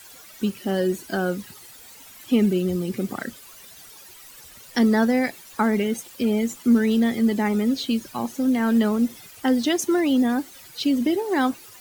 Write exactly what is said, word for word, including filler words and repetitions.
because of him being in Linkin Park. Another artist is Marina in the Diamonds. She's also now known as just Marina. She's been around